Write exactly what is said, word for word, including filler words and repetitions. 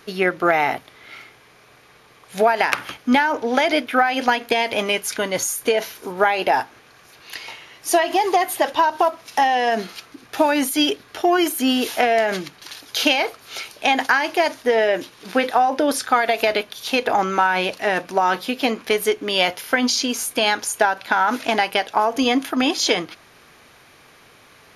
your bread. Voila. Now let it dry like that, and it's going to stiff right up. So again, that's the pop-up um, Poisey Poisey um, kit, and I got the with all those cards. I got a kit on my uh, blog. You can visit me at Frenchy Stamps dot com, and I got all the information.